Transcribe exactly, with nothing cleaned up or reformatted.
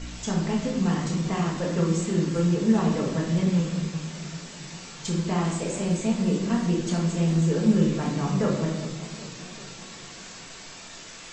trong cách thức mà chúng ta vẫn đối xử với những loài động vật nhân hình. Chúng ta sẽ xem xét những khác biệt trong gen giữa người và nhóm động vật.